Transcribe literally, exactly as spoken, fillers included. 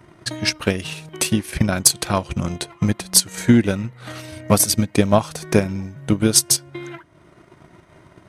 Gespräch tief hineinzutauchen und mitzufühlen, was es mit dir macht, denn du wirst